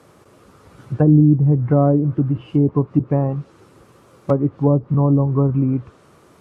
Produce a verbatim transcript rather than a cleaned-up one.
The lead had dried into the shape of the band, but it was no longer lead.